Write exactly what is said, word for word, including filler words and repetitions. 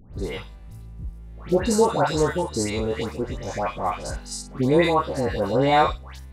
Yeah. Which is what customers will see when they complete the checkout process. You may want to enter the layout,